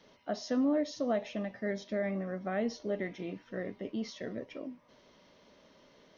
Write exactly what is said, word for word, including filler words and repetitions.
A similar selection occurs during the Revised Liturgy for the Easter Vigil.